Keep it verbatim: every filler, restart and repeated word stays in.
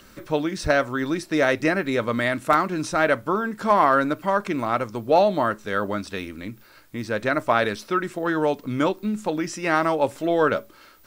Police have released the identity of a man found inside a burned car in the parking lot of the Walmart there Wednesday evening. He's identified as thirty-four-year-old Milton Feliciano of Florida.